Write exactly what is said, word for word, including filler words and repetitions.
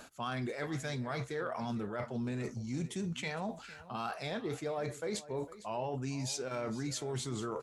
find everything right there on the R E P L Minute YouTube channel. Uh, and if you like Facebook, all these uh, resources are